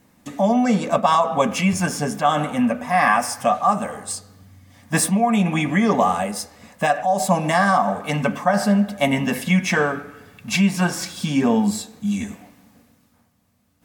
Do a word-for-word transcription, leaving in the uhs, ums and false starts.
only about what Jesus has done in the past to others. This morning we realize that also now, in the present and in the future, Jesus heals you.